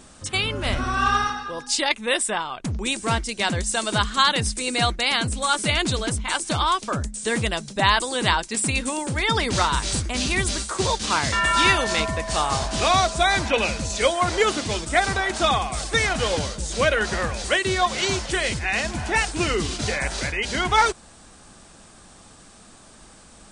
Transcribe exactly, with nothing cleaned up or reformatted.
Entertainment. Well, check this out. We brought together some of the hottest female bands Los Angeles has to offer. They're gonna battle it out to see who really rocks. And here's the cool part. You make the call. Los Angeles, your musical candidates are Theodore, Sweater Girl, Radio E King, and Cat Blue. Get ready to vote!